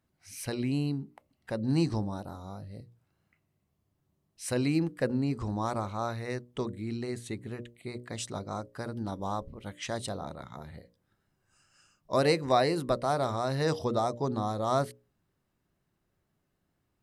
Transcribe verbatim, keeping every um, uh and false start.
سلیم کنی گھما رہا ہے سلیم کنی گھما رہا ہے تو گیلے سگریٹ کے کش لگا کر نواب رکشہ چلا رہا ہے اور ایک واعظ بتا رہا ہے خدا کو ناراض